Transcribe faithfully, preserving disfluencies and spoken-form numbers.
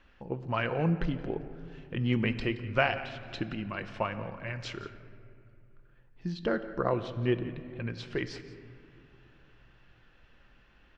of my own people, and you may take that to be my final answer." His dark brows knitted, and his face